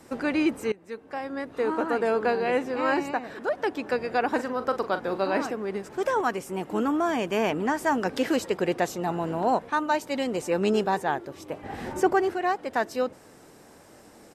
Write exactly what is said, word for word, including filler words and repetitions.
スクリーチじゅっかいめということでお伺いしました、はいえー、どういったきっかけから始まったとかってお伺いしてもいいですか？はい、普段はですねこの前で皆さんが寄付してくれた品物を販売してるんですよ、ミニバザーとして。そこにふらって立ち寄って